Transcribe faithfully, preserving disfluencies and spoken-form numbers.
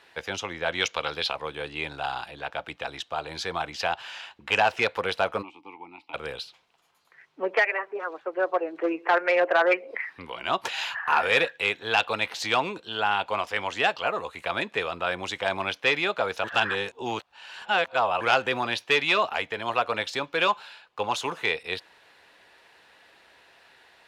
Asociación Solidarios para el Desarrollo allí en la, en la capital hispalense. Marisa, gracias por estar con nosotros. Buenas tardes. Muchas gracias a vosotros por entrevistarme otra vez. Bueno, a ver, eh, la conexión la conocemos ya, claro, lógicamente. Banda de música de Monesterio, cabeza de uh, rural de Monesterio, ahí tenemos la conexión, pero ¿cómo surge? Es